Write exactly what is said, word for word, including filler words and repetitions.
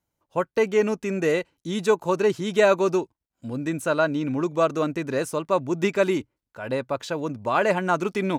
ಹೊಟ್ಟೆಗೇನೂ ತಿನ್ದೇ ಈಜೋಕ್ ಹೋದ್ರೆ ಹೀಗೇ ಆಗೋದು. ಮುಂದಿನ್ಸಲ ನೀನ್ ಮುಳ್ಗ್ಬಾರ್ದು ಅಂತಿದ್ರೆ ಸ್ವಲ್ಪ ಬುದ್ಧಿ ಕಲಿ, ಕಡೇ ಪಕ್ಷ ಒಂದ್ ಬಾಳೆಹಣ್ಣಾದ್ರೂ ತಿನ್ನು.